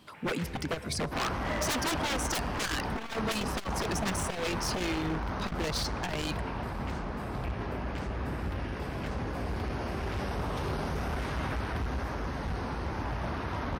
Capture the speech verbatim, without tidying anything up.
what you've put together so far. So taking a step back, why we felt it was necessary to publish a